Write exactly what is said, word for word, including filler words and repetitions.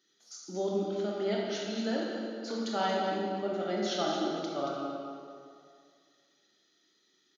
Wurden vermehrt Spiele, zum Teil in Konferenzstadien übertragen.